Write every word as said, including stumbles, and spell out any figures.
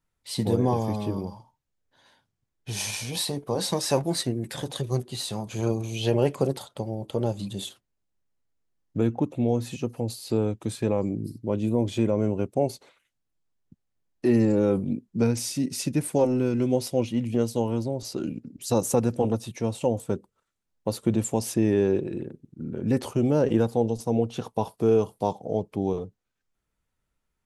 Si Ouais, effectivement. demain, je sais pas, sincèrement, c'est une très très bonne question. Je- j'aimerais connaître ton, ton avis dessus. Ben écoute, moi aussi, je pense euh, que c'est la... Moi, disons que j'ai la même réponse. Et euh, ben, si, si des fois le, le mensonge, il vient sans raison, ça, ça ça dépend de la situation, en fait. Parce que des fois, c'est... L'être humain, il a tendance à mentir par peur, par honte ou... euh,